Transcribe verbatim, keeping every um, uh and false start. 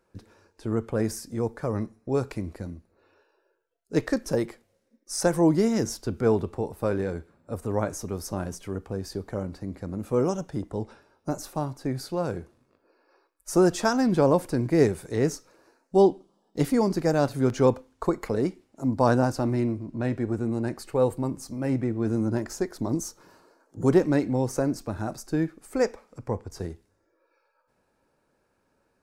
to replace your current work income. It could take several years to build a portfolio of the right sort of size to replace your current income, and for a lot of people that's far too slow. So the challenge I'll often give is, well, if you want to get out of your job quickly, and by that I mean maybe within the next twelve months, maybe within the next six months, would it make more sense perhaps to flip a property?